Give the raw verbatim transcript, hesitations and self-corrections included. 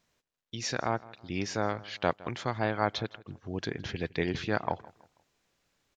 Isaac Leeser starb unverheiratet und wurde in Philadelphia auch